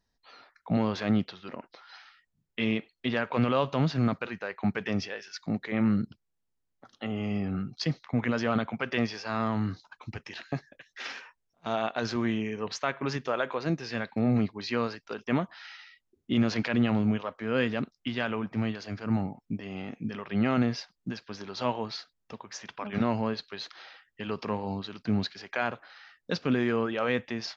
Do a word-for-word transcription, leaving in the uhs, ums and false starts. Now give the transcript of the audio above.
como doce añitos duró. Eh, ella cuando la adoptamos era una perrita de competencia, esas como que, mm, eh, sí, como que las llevan a competencias a, mm, a competir, a, a subir obstáculos y toda la cosa, entonces era como muy juiciosa y todo el tema, y nos encariñamos muy rápido de ella, y ya lo último ella se enfermó de, de los riñones, después de los ojos, tocó extirparle un ojo, después el otro ojo se lo tuvimos que secar, después le dio diabetes,